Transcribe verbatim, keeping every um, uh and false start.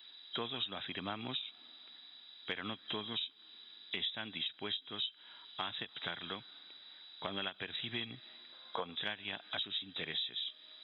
Todos lo afirmamos, pero no todos están dispuestos a aceptarlo cuando la perciben contraria a sus intereses.